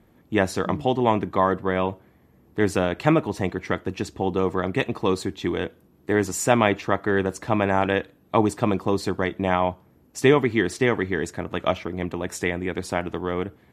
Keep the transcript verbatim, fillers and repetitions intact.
Yes, sir. I'm pulled along the guardrail. There's a chemical tanker truck that just pulled over. I'm getting closer to it. There is a semi-trucker that's coming at it. Oh, he's coming closer right now. Stay over here. Stay over here. He's kind of like ushering him to like stay on the other side of the road.